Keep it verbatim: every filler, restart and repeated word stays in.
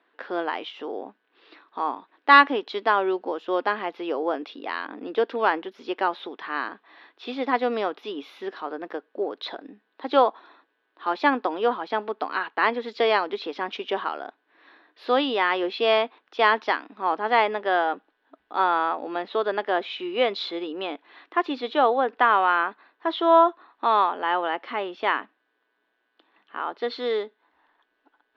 科来说，哦，大家可以知道，如果说当孩子有问题啊，你就突然就直接告诉他，其实他就没有自己思考的那个过程，他就好像懂又好像不懂啊，答案就是这样，我就写上去就好了。所以啊，有些家长哦，他在那个呃我们说的那个许愿池里面，他其实就有问到啊，他说哦，来我来看一下，好，这是